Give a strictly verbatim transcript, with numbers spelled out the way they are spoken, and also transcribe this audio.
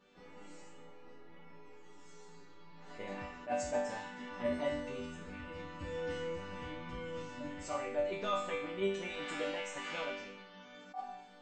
Yeah, that's better. And M P three. Sorry, but it does take me neatly into the next technology.